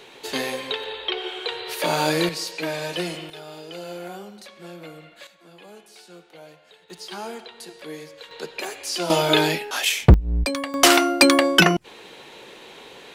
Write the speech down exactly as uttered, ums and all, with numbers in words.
Fire spreading all around my room. My world's so bright, it's hard to breathe, but that's alright. Hush.